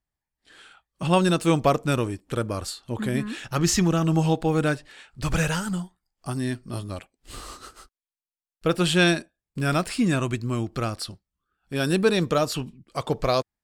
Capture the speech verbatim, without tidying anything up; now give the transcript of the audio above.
Hlavne na tvojom partnerovi, trebárs, OK? Mm-hmm. Aby si mu ráno mohol povedať dobré ráno a nie nazdar. Pretože mňa nadchýňa robiť moju prácu. Ja neberiem prácu ako prácu,